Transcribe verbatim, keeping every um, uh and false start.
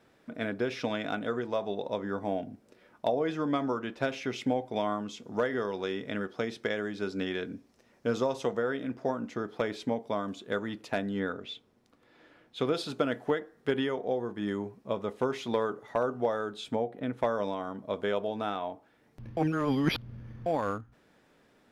and additionally on every level of your home. Always remember to test your smoke alarms regularly and replace batteries as needed. It is also very important to replace smoke alarms every ten years. So this has been a quick video overview of the First Alert hardwired smoke and fire alarm, available now or